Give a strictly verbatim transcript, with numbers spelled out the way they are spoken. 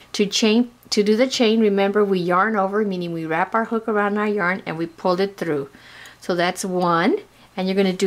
To chain, to do the chain, remember we yarn over, meaning we wrap our hook around our yarn and we pull it through. So that's one, and you're going to do